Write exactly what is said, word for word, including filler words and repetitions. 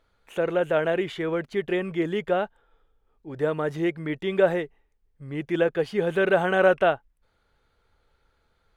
अमृतसरला जाणारी शेवटची ट्रेन गेली का? उद्या माझी एक मीटिंग आहे, मी तिला कशी हजर राहणार आता?